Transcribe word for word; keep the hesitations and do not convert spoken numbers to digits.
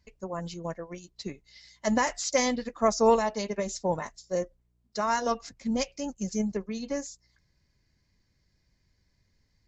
the ones you want to read to. And that's standard across all our database formats. The dialog for connecting is in the readers.